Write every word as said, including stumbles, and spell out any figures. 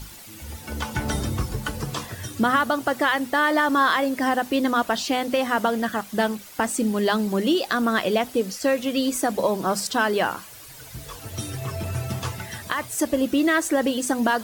Mahabang pagkaantala, maaaring kaharapin ng mga pasyente habang nakakdang pasimulang muli ang mga elective surgery sa buong Australia. At sa Pilipinas, labing isang bago